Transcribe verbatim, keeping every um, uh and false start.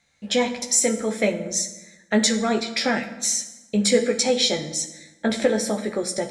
reject simple things, and to write tracts, interpretations, and philosophical studies.